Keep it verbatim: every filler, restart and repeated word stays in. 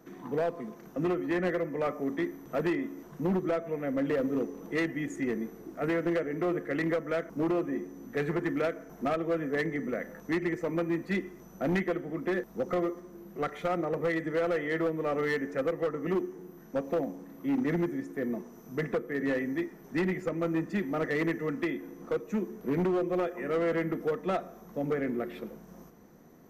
బ్లాకులు, అందులో విజయనగరం బ్లాక్ ఒకటి, అది మూడు బ్లాక్లు ఉన్నాయి మళ్ళీ అందులో ఏబిసి అని. అదేవిధంగా రెండోది కళింగ బ్లాక్, మూడోది గజపతి బ్లాక్, నాలుగోది వేంగి బ్లాక్. వీటికి సంబంధించి అన్ని కలుపుకుంటే ఒక లక్ష నలభై ఐదు వేల ఏడు వందల అరవై ఏడు చదరపు అడుగులు మొత్తం ఈ నిర్మిత విస్తీర్ణం బిల్టప్ ఏరియా అయింది. దీనికి సంబంధించి మనకు అయినటువంటి ఖర్చు రెండు వందల ఇరవై రెండు కోట్ల తొంభై రెండు లక్షలు.